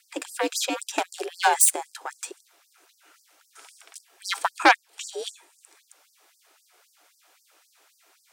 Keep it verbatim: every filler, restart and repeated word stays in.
the friction can be less than twenty. For part B,